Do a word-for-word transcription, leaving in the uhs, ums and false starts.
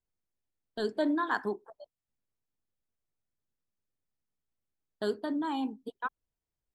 Tự tin nó là thuộc Tự tin đó em thì nó